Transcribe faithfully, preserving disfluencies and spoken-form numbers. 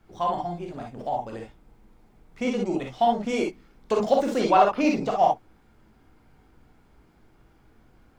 เข้ามาห้องพี่ทำไมหนูออกไปเลยพี่จะอยู่ในห้องพี่จนครบสิบสี่วันแล้วพี่ถึงจะออก